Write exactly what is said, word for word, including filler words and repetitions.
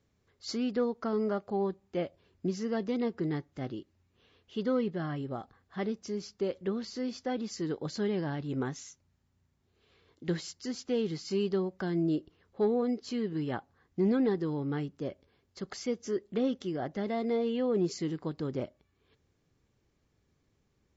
水道管が凍って水が出なくなったり、ひどい場合は破裂して漏水したりする恐れがあります。露出している水道管に保温チューブや布などを巻いて直接冷気が当たらないようにすることで、